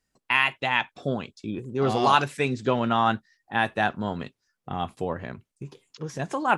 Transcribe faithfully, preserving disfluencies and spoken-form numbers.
at that point. He, there was oh. a lot of things going on at that moment uh, for him. Listen, that's a lot